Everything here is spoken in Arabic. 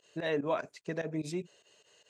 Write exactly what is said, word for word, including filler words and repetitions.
تلاقي الوقت كده بيزيد